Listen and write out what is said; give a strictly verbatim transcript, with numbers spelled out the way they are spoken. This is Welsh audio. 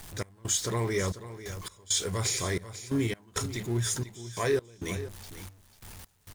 am Awstralia, achos efallai ni am ychydig wythnosau eleni